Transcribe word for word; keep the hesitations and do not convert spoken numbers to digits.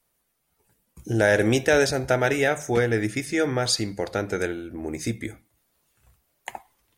La ermita de Santa María fue el edificio más importante del municipio.